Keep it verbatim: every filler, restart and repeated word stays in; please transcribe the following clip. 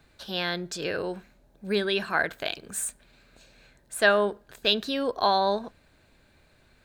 can do really hard things. So thank you all